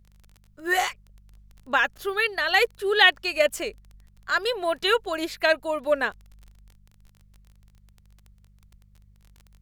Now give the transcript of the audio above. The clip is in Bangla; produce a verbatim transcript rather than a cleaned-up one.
বাথরুমের নালায় চুল আটকে গেছে। আমি মোটেও পরিষ্কার করব না।